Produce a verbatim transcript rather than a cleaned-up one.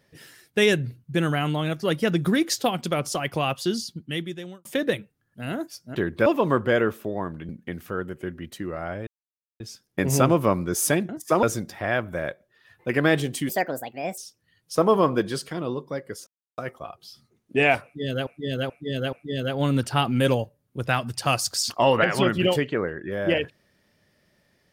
they had been around long enough to like, yeah, the Greeks talked about Cyclopses. Maybe they weren't fibbing. Huh? Dude, all of them are better formed and infer that there'd be two eyes. And mm-hmm. some of them, the scent, some doesn't have that. Like imagine two circles like this. Some of them that just kind of look like a Cyclops. Yeah. Yeah, that yeah, that yeah, that yeah, that one in the top middle without the tusks. Oh, that so one in particular. Yeah. Yeah.